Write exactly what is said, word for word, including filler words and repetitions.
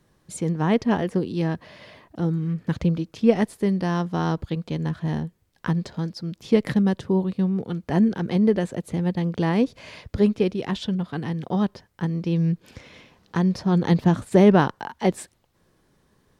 ein bisschen weiter. Also ihr, ähm, nachdem die Tierärztin da war, bringt ihr nachher Anton zum Tierkrematorium und dann am Ende, das erzählen wir dann gleich, bringt ihr die Asche noch an einen Ort, an dem Anton einfach selber als